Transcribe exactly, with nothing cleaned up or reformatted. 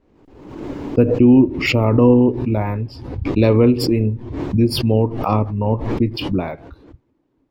The two Shadowlands levels in this mode are not pitch black.